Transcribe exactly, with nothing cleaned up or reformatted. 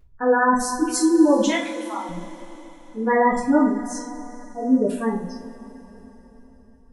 Alas, speak to me more gently, Father. In my last moments, I need a friend.